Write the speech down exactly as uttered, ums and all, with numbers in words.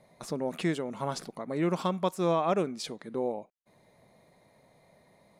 そのきゅう条の話とか、まあ、いろいろ反発はあるんでしょうけど、